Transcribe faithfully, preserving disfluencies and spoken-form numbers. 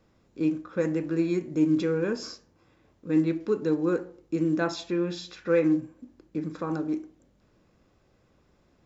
incredibly dangerous when you put the word industrial strength in front of it